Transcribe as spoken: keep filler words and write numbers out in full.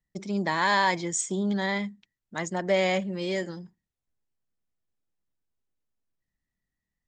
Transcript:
de Trindade, assim, né? Mas na B R mesmo.